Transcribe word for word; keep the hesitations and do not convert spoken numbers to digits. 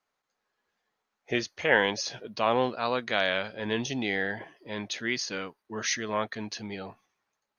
His parents, Donald Alagiya, an engineer, and Teresa, were Sri Lankan Tamil.